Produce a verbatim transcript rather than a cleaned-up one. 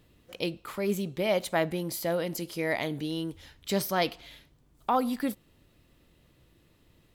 a crazy bitch by being so insecure and being just like, all you could